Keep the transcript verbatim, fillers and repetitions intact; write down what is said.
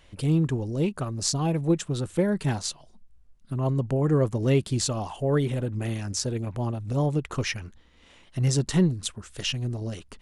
He came to a lake on the side of which was a fair castle, and on the border of the lake he saw a hoary-headed man sitting upon a velvet cushion, and his attendants were fishing in the lake,